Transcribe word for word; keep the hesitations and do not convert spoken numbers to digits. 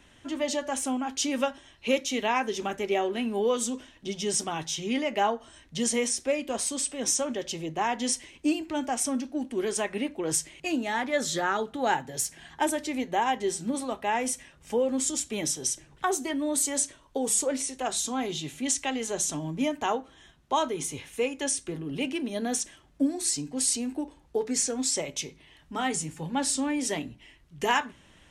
de vegetação nativa, retirada de material lenhoso, de desmate ilegal, desrespeito à suspensão de atividades e implantação de culturas agrícolas em áreas já autuadas. As atividades nos locais foram suspensas. As denúncias ou solicitações de fiscalização ambiental podem ser feitas pelo Ligue Minas cento e cinquenta e cinco, opção sete. Mais informações em w